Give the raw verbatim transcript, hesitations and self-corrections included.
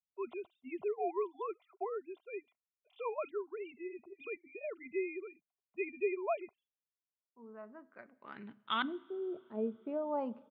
But just either overlooked or just like so underrated in like the everyday like day to day life. Oh, that's a good one. Honestly, I feel like